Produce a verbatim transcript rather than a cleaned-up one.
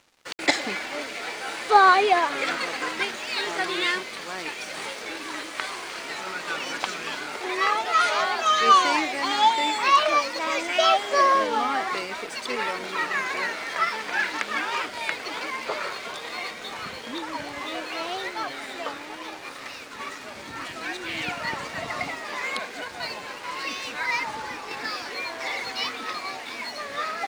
Fire! Do you see they're not big? It might be if it's too long.